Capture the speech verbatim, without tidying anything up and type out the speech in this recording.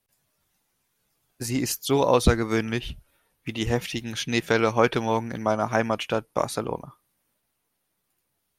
Sie ist so außergewöhnlich wie die heftigen Schneefälle heute Morgen in meiner Heimatstadt Barcelona.